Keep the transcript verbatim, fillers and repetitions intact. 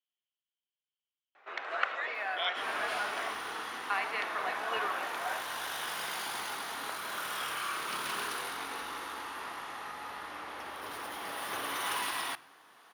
I did for like literally.